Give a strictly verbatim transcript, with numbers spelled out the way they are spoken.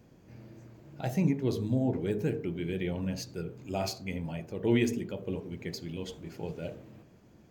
I think it was more weather, to be very honest. The last game, I thought, obviously, a couple of wickets we lost before that.